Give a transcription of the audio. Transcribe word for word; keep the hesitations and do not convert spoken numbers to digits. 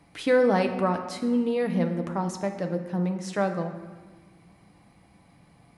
Pure light brought too near him the prospect of a coming struggle.